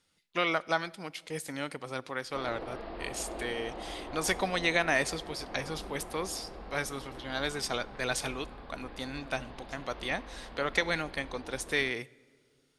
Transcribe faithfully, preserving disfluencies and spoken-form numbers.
Lo la- lamento mucho que hayas tenido que pasar por eso, la verdad. Este, no sé cómo llegan a esos, pues, a esos puestos, pues, los profesionales de, sala- de la salud cuando tienen tan poca empatía, pero qué bueno que encontraste